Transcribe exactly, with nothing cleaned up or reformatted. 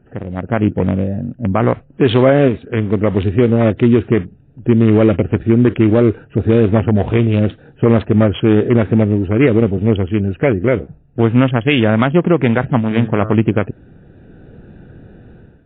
que remarcar y poner en, en valor. Eso va en contraposición a aquellos que tienen igual la percepción de que igual sociedades más homogéneas son las que más eh, en las que más nos gustaría. Bueno, pues no es así en Euskadi, claro. Pues no es así, y además yo creo que engarza muy bien con la política